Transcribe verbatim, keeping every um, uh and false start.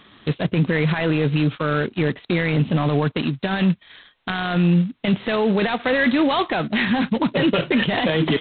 just, I think, very highly of you for your experience and all the work that you've done. Um, and so without further ado, welcome. Once again. Thank you.